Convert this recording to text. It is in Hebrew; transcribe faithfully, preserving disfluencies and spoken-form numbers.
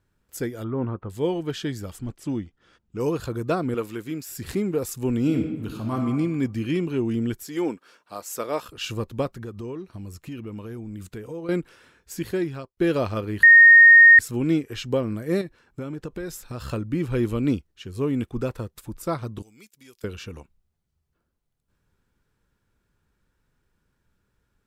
צי אלון התבור ושיזף מצוי. לאורך הגדה מלבלבים שיחים ואסבוניים וכמה מינים נדירים ראויים לציון. הסרח שבת בת גדול, המזכיר במראהו נבטי אורן, שיחי הפרע הריח סבוני אשבל נאה, והמטפס החלביב היווני, שזוהי נקודת התפוצה הדרומית ביותר שלו.